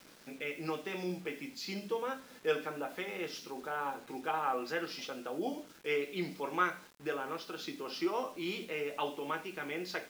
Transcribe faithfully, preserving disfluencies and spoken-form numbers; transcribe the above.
eh, notem un petit símptoma, el que hem de fer és trucar, trucar al zero seixanta-u, eh, informar de la nostra situació i eh, automàticament s'activa